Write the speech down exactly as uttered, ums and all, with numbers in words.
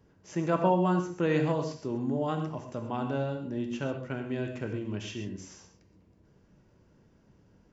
Singapore once played host to one of the Mother Nature premier killing machines.